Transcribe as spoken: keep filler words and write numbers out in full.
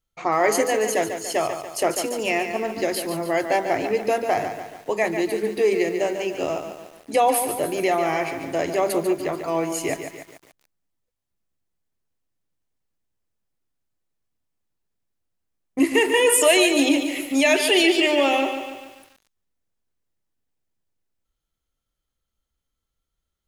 孩儿现在的小小小青年，他们比较喜欢玩单板，因为单板我感觉就是对人的那个腰腹的力量啊什么的要求会比较高一些。所以你你要试一试吗？